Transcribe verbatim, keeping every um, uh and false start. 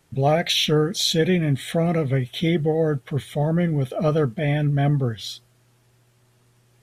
Black shirt sitting in front of a keyboard performing with other band members.